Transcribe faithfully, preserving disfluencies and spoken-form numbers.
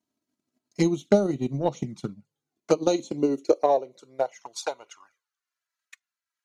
He was buried in Washington, but later moved to Arlington National Cemetery.